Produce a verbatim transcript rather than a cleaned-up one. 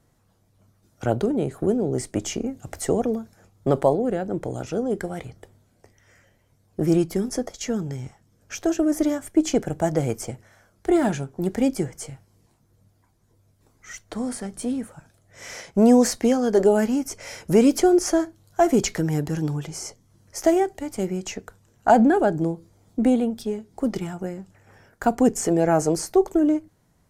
Радоня их вынула из печи, обтерла, на полу рядом положила и говорит: «Веретен заточенные, что же вы зря в печи пропадаете, пряжу не придете?» Что за диво! Не успела договорить, веретенца овечками обернулись. Стоят пять овечек, одна в одну, беленькие, кудрявые. Копытцами разом стукнули